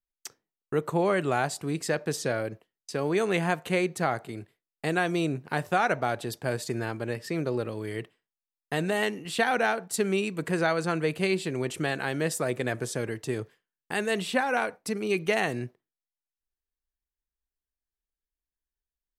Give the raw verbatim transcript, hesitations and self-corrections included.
record last week's episode. So we only have Cade talking. And I mean, I thought about just posting that, but it seemed a little weird. And then shout out to me because I was on vacation, which meant I missed like an episode or two. And then shout out to me again